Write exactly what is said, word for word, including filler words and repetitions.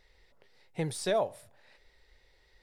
himself.